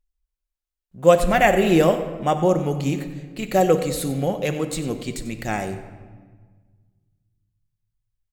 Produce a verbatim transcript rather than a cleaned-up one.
Got mar ariyo mabor mogik kikalo Kisumo emoting'o Kit Mikayi.